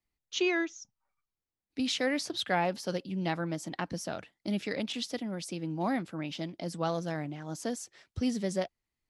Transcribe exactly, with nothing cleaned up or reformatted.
Cheers. Be sure to subscribe so that you never miss an episode. And if you're interested in receiving more information as well as our analysis, please visit